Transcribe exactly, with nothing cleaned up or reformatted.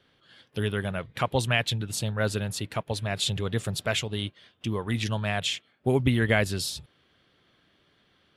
They're either going to couples match into the same residency, couples match into a different specialty, do a regional match. What would be your guys'